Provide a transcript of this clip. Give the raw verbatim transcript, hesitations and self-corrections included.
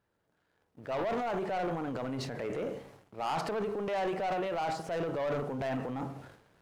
Governor అధికారాలు మనం గమనించినట్టయితే రాష్ట్రపతికి ఉండే అధికారాలే రాష్ట్ర స్థాయిలో గవర్నర్కు ఉంటాయనుకున్నాం.